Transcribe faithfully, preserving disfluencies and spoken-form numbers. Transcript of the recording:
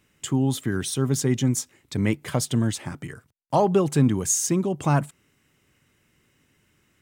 tools for your service agents to make customers happier. All built into a single platform.